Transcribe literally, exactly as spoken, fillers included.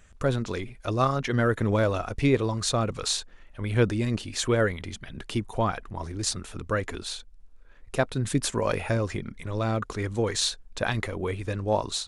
Presently, a large American whaler appeared alongside of us, and we heard the Yankee swearing at his men to keep quiet while he listened for the breakers. Captain Fitzroy hailed him in a loud, clear voice to anchor where he then was.